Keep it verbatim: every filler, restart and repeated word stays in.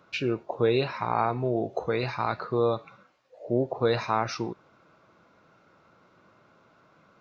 是葵蛤目葵蛤科胡葵蛤属。